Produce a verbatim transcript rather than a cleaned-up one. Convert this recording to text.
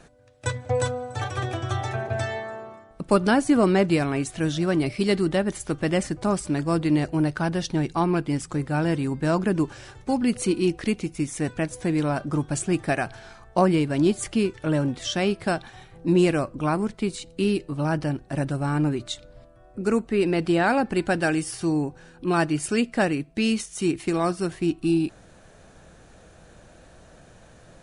Pod nazivom Medijalna istraživanja hiljadu devetsto pedeset osme. godine u nekadašnjoj Omladinskoj galeriji u Beogradu publici i kritici se predstavila grupa slikara Olja Ivanjicki, Leonid Šejka, Miro Glavurtić i Vladan Radovanović. Grupi Medijala pripadali su mladi slikari, pisci, filozofi i